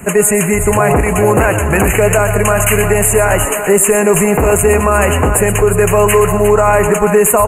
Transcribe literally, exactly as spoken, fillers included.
Desse invito mais tribunais, menos cadastro e mais credenciais. Esse ano vim fazer mais, sem perder valores morais. Depois desse